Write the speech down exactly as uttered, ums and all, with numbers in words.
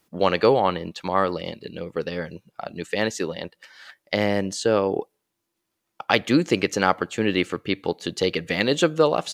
want to go on in Tomorrowland and over there in uh, New Fantasyland. And so I do think it's an opportunity for people to take advantage of the left